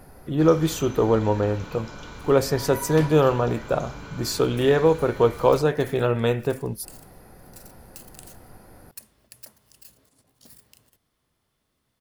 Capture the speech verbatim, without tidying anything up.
Io l'ho vissuto quel momento, quella sensazione di normalità, di sollievo per qualcosa che finalmente funziona.